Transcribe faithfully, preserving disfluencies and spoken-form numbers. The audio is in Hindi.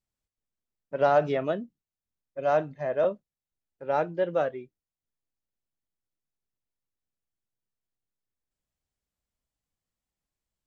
राग यमन, राग भैरव, राग दरबारी।